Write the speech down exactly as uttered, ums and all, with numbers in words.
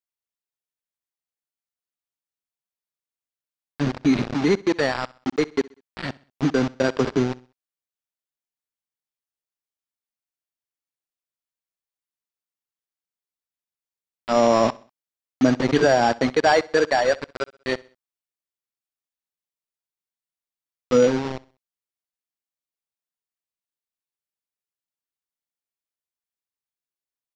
ليه كده يا عم؟ ليه كده؟ ده انت كنت اه ما انت كده عشان كده عايز ترجع يا ابني.